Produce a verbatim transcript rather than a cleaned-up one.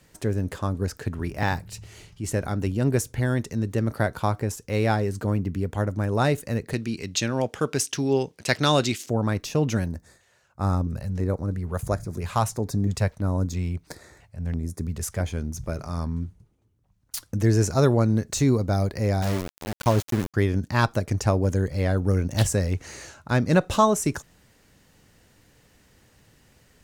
faster than Congress could react. He said, I'm the youngest parent in the Democrat caucus. A I is going to be a part of my life, and it could be a general purpose tool, technology for my children. Um, and they don't want to be reflectively hostile to new technology, and there needs to be discussions. But um, there's this other one, too, about A I. A college student created an app that can tell whether A I wrote an essay. I'm in a policy class.